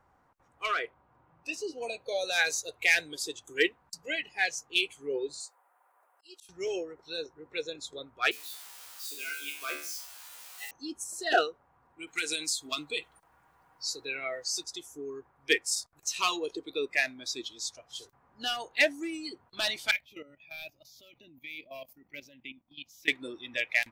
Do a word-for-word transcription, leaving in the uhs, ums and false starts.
Alright, this is what I call as a CAN message grid. This grid has eight rows. Each row repre represents one byte, so there are eight bytes. And each cell represents one bit, so there are sixty-four bits. That's how a typical CAN message is structured. Now, every manufacturer has a certain way of representing each signal in their CAN